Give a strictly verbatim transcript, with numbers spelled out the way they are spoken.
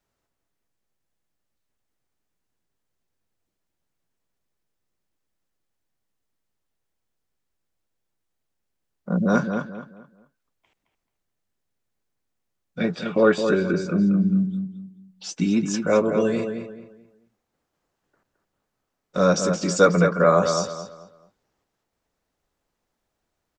Uh-huh. It's horses, um, steeds, probably. Uh, sixty-seven across.